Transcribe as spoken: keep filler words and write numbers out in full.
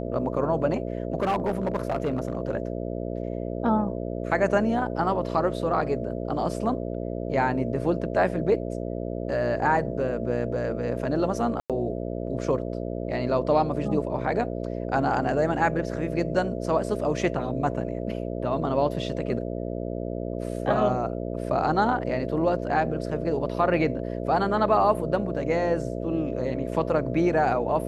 لو مكرونه وبانيه ممكن اقعد جوه في المطبخ ساعتين مثلا او ثلاثه. اه حاجه تانية، انا بتحرك بسرعه جدا. انا اصلا يعني الديفولت بتاعي في البيت آه قاعد بفانيلا مثلا او وبشورت، يعني لو طبعا ما فيش ضيوف او حاجه انا انا دايما قاعد بلبس خفيف جدا سواء صيف او شتاء عامه يعني تمام. انا بقعد في الشتاء كده ف... فانا يعني طول الوقت قاعد بلبس خفيف جدا وبتحر جدا، فانا ان انا بقى اقف قدام بوتاجاز طول يعني فتره كبيره او اقف